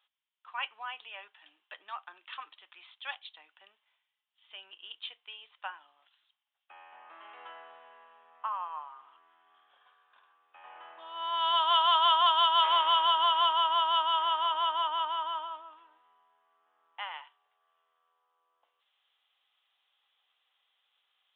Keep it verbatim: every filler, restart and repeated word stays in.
quite widely open but not uncomfortably stretched open, sing each of these vowels. R.